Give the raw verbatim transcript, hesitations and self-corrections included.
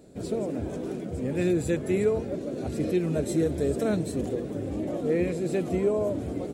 Y en ese sentido, asistir a un accidente de tránsito. En ese sentido,